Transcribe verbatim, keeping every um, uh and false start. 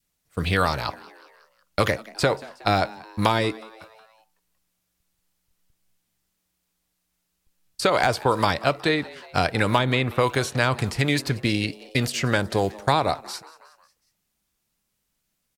from here on out. Okay, so uh, my... So as for my update, uh, you know, my main focus now continues to be instrumental products.